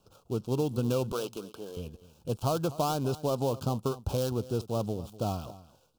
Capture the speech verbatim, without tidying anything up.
with little to no break-in period. It's hard to find this level of comfort paired with this level of style.